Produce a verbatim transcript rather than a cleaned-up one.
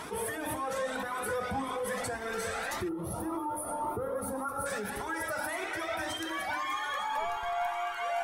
Viel Vorstellung bei unserer Poolmusik-Challenge. Die Stimmungsbürger sind ab. Wo ist der Fake-Club der Stimmungsbürger?